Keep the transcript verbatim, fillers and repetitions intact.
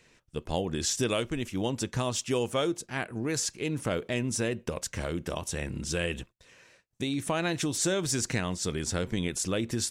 The poll is still open if you want to cast your vote at risk info n z dot co dot n z. The Financial Services Council is hoping its latest